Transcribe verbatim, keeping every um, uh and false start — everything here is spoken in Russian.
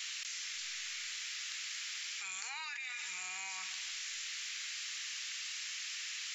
Море, море.